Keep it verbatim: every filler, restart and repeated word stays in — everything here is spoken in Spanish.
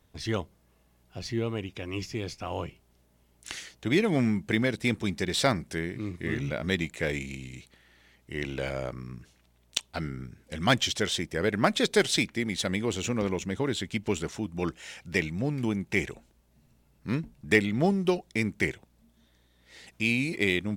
nació, ha sido americanista y hasta hoy. Tuvieron un primer tiempo interesante, uh-huh. el América y el, um, um, el Manchester City. A ver, Manchester City, mis amigos, es uno de los mejores equipos de fútbol del mundo entero. ¿Mm? Del mundo entero. Y eh, en un